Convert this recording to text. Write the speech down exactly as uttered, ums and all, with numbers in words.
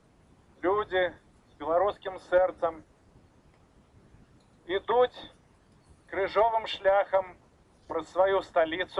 люди з білоруським серцем ідуть крижовим шляхом про свою столицю.